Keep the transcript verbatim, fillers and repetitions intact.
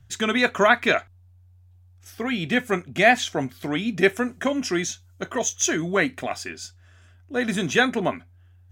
It's going to be a cracker. Three different guests from three different countries across two weight classes. Ladies and gentlemen,